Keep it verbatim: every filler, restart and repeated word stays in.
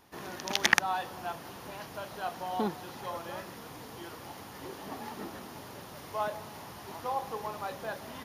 Goalie's eyes and that he can't touch that ball, it's just going in. It's beautiful. But it's also one of my pet peeves.